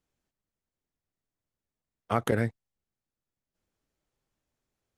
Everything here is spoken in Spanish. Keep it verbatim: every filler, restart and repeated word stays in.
Ah, caray.